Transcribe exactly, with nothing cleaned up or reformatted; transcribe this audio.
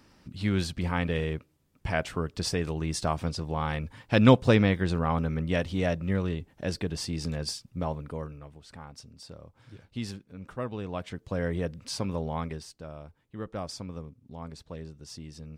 He was behind a patchwork, to say the least, offensive line, had no playmakers around him, and yet he had nearly as good a season as Melvin Gordon of Wisconsin. So yeah. He's an incredibly electric player. He had some of the longest, uh, he ripped off some of the longest plays of the season.